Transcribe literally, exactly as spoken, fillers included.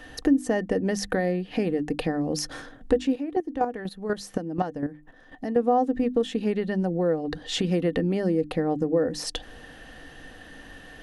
It's been said that Miss Grey hated the Carrolls, but she hated the daughters worse than the mother, and of all the people she hated in the world, she hated Amelia Carroll the worst.